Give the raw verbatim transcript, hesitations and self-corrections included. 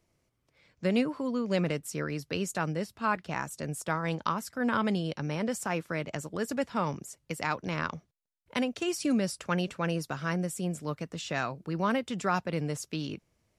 The new Hulu Limited series based on this podcast and starring Oscar nominee Amanda Seyfried as Elizabeth Holmes is out now. And in case you missed twenty twenty's behind-the-scenes look at the show, we wanted to drop it in this feed.